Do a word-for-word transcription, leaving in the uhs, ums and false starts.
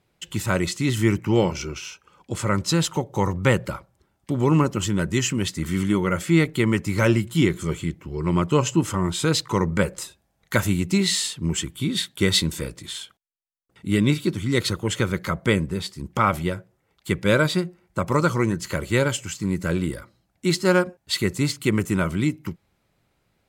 κιθαριστής βιρτουόζος, ο Φραντσέσκο Κορμπέτα, που μπορούμε να τον συναντήσουμε στη βιβλιογραφία και με τη γαλλική εκδοχή του ονόματός του Φρανσές Κορμπέτ, καθηγητής μουσικής και συνθέτης. Γεννήθηκε το χίλια εξακόσια δεκαπέντε στην Πάβια και πέρασε τα πρώτα χρόνια της καριέρας του στην Ιταλία. Ύστερα σχετίστηκε με την αυλή του